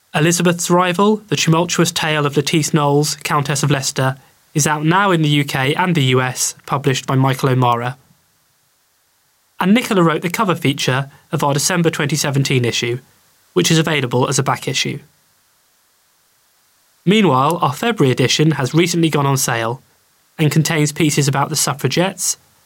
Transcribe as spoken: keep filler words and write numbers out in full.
Elizabeth's Rival, The Tumultuous Tale of Lettice Knowles, Countess of Leicester, is out now in the U K and the U S, published by Michael O'Mara. And Nicola wrote the cover feature of our December twenty seventeen issue, which is available as a back issue. Meanwhile, our February edition has recently gone on sale and contains pieces about the suffragettes,